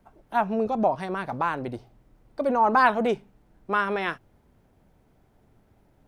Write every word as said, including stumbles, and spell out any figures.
อ่ะมึงก็บอกให้มากลับบ้านไปดิก็ไปนอนบ้านเขาดิมาทำไมอ่ะ